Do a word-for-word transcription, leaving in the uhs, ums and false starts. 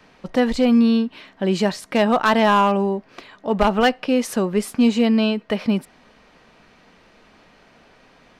Otevření lyžařského areálu. Oba vleky jsou vysněženy technicky.